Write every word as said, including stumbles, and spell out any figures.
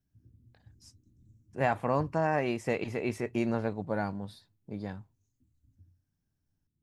Se afronta y, se, y, se, y, se- y nos recuperamos. Y ya.